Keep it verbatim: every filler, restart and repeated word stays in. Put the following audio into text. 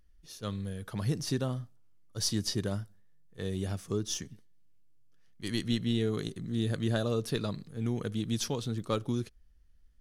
som øh, kommer hen til dig og siger til dig, øh, jeg har fået et syn. Vi, vi, vi, vi, er jo, vi, vi har allerede talt om nu, at vi, vi tror sådan set godt, at Gud